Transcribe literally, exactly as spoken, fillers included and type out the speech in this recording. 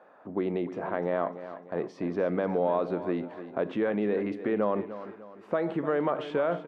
We Need to Hang Out, and it's his uh, memoirs of the uh, journey that he's been on. Thank you very much, sir.